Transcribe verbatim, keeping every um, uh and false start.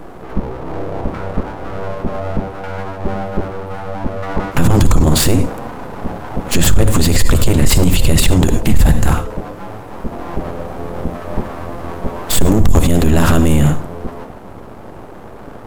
Avant de commencer, je souhaite vous expliquer la signification de Ephata. Ce mot provient de l'araméen